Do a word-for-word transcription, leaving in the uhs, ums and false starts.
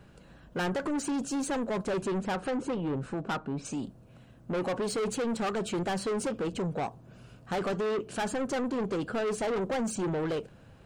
蘭德公司資深國際政策分析員庫珀表示，美國必須清楚嘅傳達信息俾中國，喺嗰啲發生爭端地區使用軍事武力，